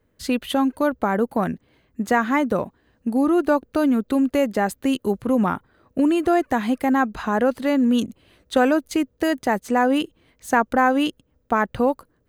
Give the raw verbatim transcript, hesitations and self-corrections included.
ᱥᱤᱵᱽᱥᱚᱝᱠᱚᱨ ᱯᱟᱲᱩᱠᱳᱱ, ᱡᱟᱦᱟᱸᱭ ᱫᱚ ᱜᱩᱨᱩ ᱫᱚᱛᱛᱚ ᱧᱩᱛᱩᱢ ᱛᱮ ᱡᱟᱹᱥᱛᱤᱭ ᱩᱯᱨᱩᱢᱟ, ᱩᱱᱤ ᱫᱚᱭ ᱛᱟᱦᱮᱸᱠᱟᱱᱟ ᱵᱷᱟᱨᱚᱛ ᱨᱮᱱ ᱢᱤᱫ ᱪᱚᱞᱚᱛᱪᱤᱛᱟᱹᱨ ᱪᱟᱪᱞᱟᱣᱤᱡ, ᱥᱟᱯᱲᱟᱣᱤᱡ, ᱯᱟᱴᱷᱚᱠ,